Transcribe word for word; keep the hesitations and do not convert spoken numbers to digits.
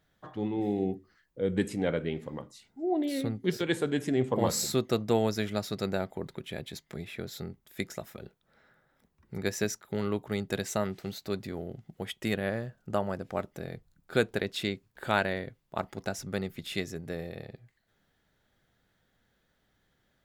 nu deținerea de informații. Unii sunt își doresc să dețină informații. o sută douăzeci la sută de acord cu ceea ce spui și eu sunt fix la fel. Găsesc un lucru interesant, un studiu, o știre, dau mai departe către cei care ar putea să beneficieze de